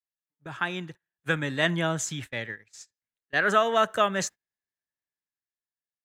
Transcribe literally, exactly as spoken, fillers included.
behind the millennial seafarers. Let us all welcome Mister